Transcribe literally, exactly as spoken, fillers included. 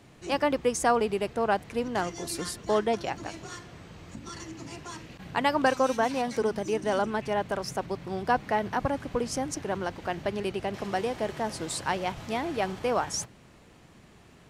yang akan diperiksa oleh Direktorat Kriminal Khusus Polda Jateng. Anak kembar korban yang turut hadir dalam acara tersebut mengungkapkan aparat kepolisian segera melakukan penyelidikan kembali agar kasus ayahnya yang tewas